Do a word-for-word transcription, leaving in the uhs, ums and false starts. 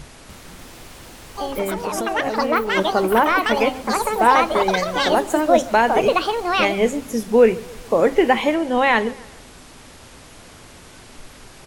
إيه، اتبسطت قوي وطلعت حاجات بس بعد يعني طلعت سمك بس بعد ايه يعني لازم تصبري. فقلت ده حلو ان هو يعلمك